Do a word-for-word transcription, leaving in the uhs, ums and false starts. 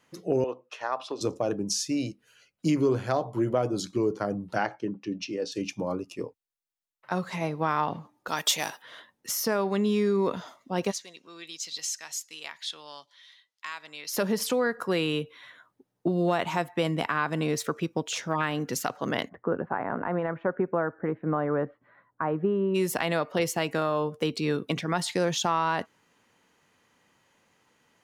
oral capsules of vitamin C, it will help revive those glutathione back into G S H molecule. Okay, wow. Gotcha. So when you, well, I guess we need, we need to discuss the actual avenues. So historically, what have been the avenues for people trying to supplement glutathione? I mean, I'm sure people are pretty familiar with I Vs. I know a place I go, they do intramuscular shot.